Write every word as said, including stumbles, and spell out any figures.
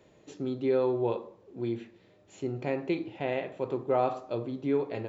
media work with synthetic hair photographs a video and